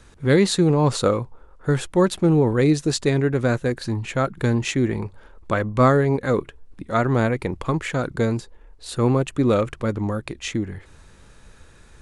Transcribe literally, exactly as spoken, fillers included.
Very soon also, her sportsmen will raise the standard of ethics in shotgun shooting by barring out the automatic and pump shotguns so much beloved by the market shooter.